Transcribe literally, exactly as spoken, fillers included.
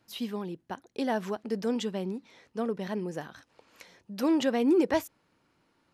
suivant les pas et la voix de Don Giovanni dans l'opéra de Mozart. Don Giovanni n'est pas